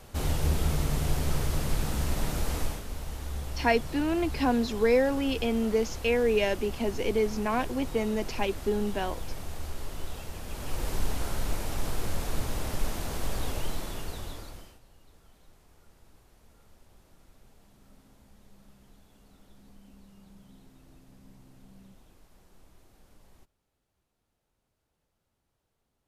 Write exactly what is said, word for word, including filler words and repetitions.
Typhoon comes rarely in this area because it is not within the typhoon belt.